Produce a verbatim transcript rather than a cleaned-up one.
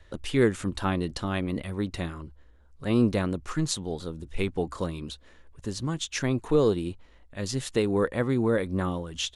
appeared from time to time in every town, laying down the principles of the papal claims with as much tranquility as if they were everywhere acknowledged.